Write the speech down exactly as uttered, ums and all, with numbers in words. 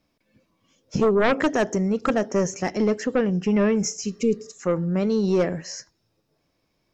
He worked at the Nikola Tesla Electrical Engineering Institute for many years.